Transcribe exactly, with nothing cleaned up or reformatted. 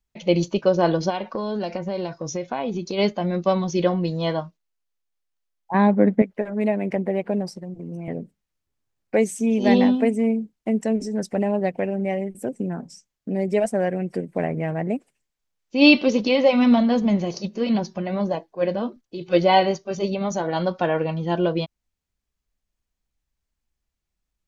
característicos a los arcos, la casa de la Josefa y si quieres también podemos ir a un viñedo. Ah, perfecto. Mira, me encantaría conocer un viñedo. Pues sí, Ivana, Sí, pues sí. Entonces nos ponemos de acuerdo un día de estos y nos, nos llevas a dar un tour por allá, ¿vale? sí, pues si quieres ahí me mandas mensajito y nos ponemos de acuerdo y pues ya después seguimos hablando para organizarlo bien.